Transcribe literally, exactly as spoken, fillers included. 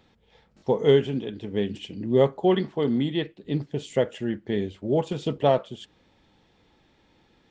for urgent intervention. We are calling for immediate infrastructure repairs, water supply to